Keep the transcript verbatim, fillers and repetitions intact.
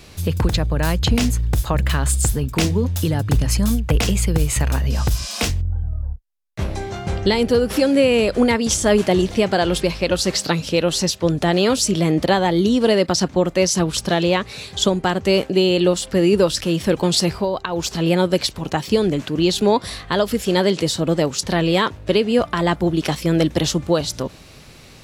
Escucha por iTunes, podcasts de Google y la aplicación de S B S Radio. La introducción de una visa vitalicia para los viajeros extranjeros espontáneos y la entrada libre de pasaportes a Australia son parte de los pedidos que hizo el Consejo Australiano de Exportación del Turismo a la Oficina del Tesoro de Australia previo a la publicación del presupuesto.